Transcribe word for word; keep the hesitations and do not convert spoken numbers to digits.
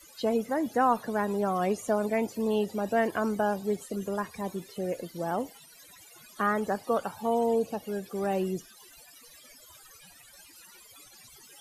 Jade's very dark around the eyes, so I'm going to need my burnt umber with some black added to it as well. And I've got a whole pepper of greys.